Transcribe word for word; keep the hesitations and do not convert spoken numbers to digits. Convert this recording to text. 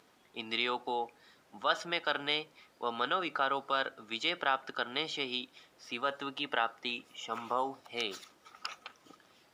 इंद्रियों को वश में करने व मनोविकारों पर विजय प्राप्त करने से ही शिवत्व की प्राप्ति संभव है।